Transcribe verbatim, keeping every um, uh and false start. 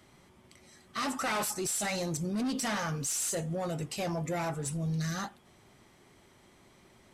"I've crossed these sands many times," said one of the camel drivers one night.